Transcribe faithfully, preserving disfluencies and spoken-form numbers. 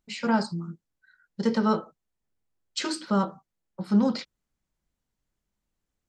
помощью разума, вот этого чувства внутреннего.